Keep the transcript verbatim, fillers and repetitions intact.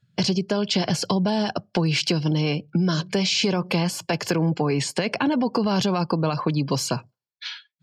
Ředitel ČSOB pojišťovny, máte široké spektrum pojistek, anebo kovářová kobyla chodí bosa?